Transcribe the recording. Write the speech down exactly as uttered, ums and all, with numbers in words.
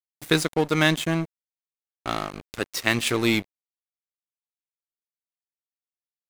physical dimension, um, potentially